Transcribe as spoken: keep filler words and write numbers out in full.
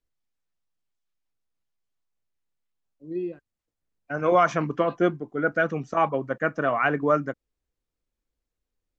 يعني هو عشان بتوع طب الكليه بتاعتهم صعبه ودكاتره وعالج والدك.